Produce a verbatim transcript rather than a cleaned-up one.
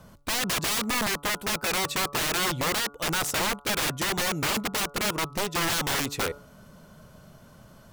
તો બજારનું નેતૃત્વ કરે છે ત્યારે યુરોપ અને સંયુક્ત રાજ્યોમાં નોંધપાત્ર વૃદ્ધિ જોવા મળી છે.